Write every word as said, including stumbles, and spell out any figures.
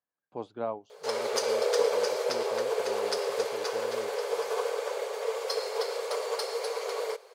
postgraus en determinats per la resta local per la Universitat Autònoma de Barcelona.